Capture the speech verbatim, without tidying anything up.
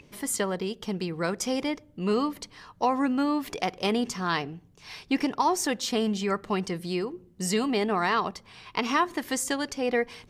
Facility can be rotated, moved, or removed at any time. You can also change your point of view, zoom in or out, and have the facilitator